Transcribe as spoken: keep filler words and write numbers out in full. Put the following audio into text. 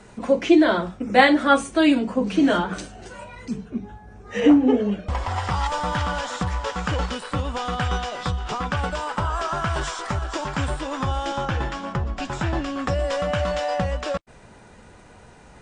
Kokina. Ben hastayım Kokina.